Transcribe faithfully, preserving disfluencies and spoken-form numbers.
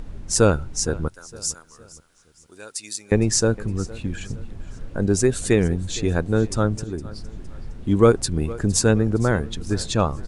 Sir, said Madame de Saint-Méran, without using any circumlocution, and as if fearing she had no time to lose, you wrote to me concerning the marriage of this child.